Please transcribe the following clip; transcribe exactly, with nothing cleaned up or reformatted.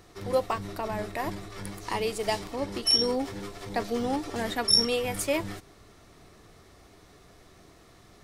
পুরো পাক্কা বারোটা। আর এই যে দেখো পিকলু টা বুনু ওরা সব ঘুমিয়ে গেছে।